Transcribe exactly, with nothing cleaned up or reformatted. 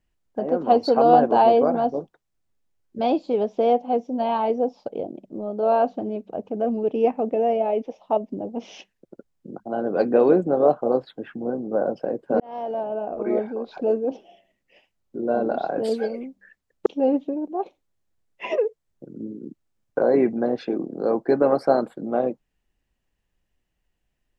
فانت ايوه، ما هو تحس لو اصحابنا انت هيبقوا في عايز مطارح مثلا. برضه. ماشي، بس هي تحس ان هي عايزة ص- يعني الموضوع عشان يبقى كده مريح وكده هي عايزة صحابنا بس. احنا هنبقى اتجوزنا بقى خلاص، مش مهم بقى ساعتها. لا لا لا، مريح برضه مش والحاجات لازم. دي. لا لا، مش عادي. لازم. مش لازم لا. طيب ماشي، لو كده مثلا في دماغك